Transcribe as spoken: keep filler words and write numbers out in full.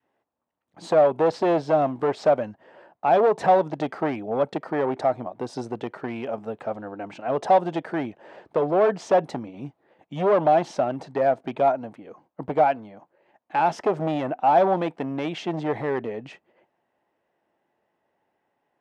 So this is um, verse seven. I will tell of the decree. Well, what decree are we talking about? This is the decree of the covenant of redemption. I will tell of the decree. The Lord said to me, you are my son, today I have begotten of you, or begotten you. Ask of me, and I will make the nations your heritage,